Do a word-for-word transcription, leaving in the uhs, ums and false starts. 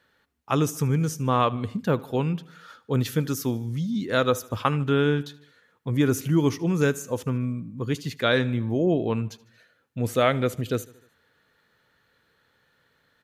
alles zumindest mal im Hintergrund. Und ich finde es so, wie er das behandelt und wie er das lyrisch umsetzt, auf einem richtig geilen Niveau. Und muss sagen, dass mich das